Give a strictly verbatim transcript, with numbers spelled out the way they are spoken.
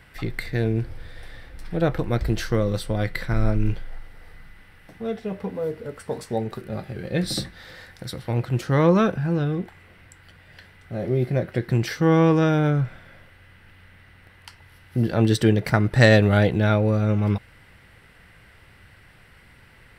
If you can, where did I put my controller so I can, where did I put my Xbox One, oh here it is, Xbox One controller, hello. Right, reconnect the controller. I'm just doing a campaign right now. Um, I'm